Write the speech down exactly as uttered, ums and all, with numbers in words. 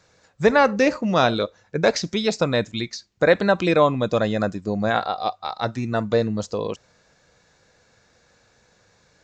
Δεν αντέχουμε άλλο. Εντάξει, πήγε στο Netflix. Πρέπει να πληρώνουμε τώρα για να τη δούμε, α, α, α, αντί να μπαίνουμε στο...